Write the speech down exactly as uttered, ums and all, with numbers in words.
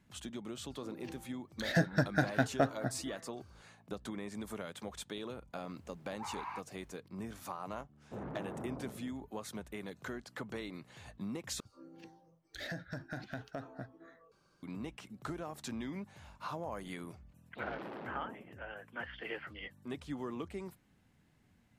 Studio Brussel. Het was een interview met een, een bandje uit Seattle dat toen eens in de Vooruit mocht spelen. Um, dat bandje, dat heette Nirvana. En het interview was met ene Kurt Cobain. Niks... Nick, good afternoon. How are you? Uh, hi, uh, nice to hear from you. Nick, you were looking...